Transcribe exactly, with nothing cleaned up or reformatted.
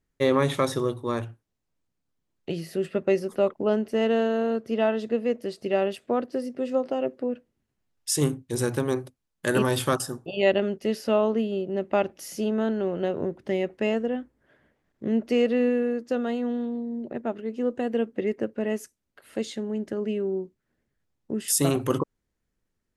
É mais fácil a colar. Isso, os papéis autocolantes era tirar as gavetas, tirar as portas e depois voltar a pôr. Sim, exatamente. Era E, mais fácil. e era meter só ali na parte de cima, no, na, o que tem a pedra, meter eh, também um. Epá, porque aquilo a pedra preta parece que fecha muito ali o, o espaço. Sim, porque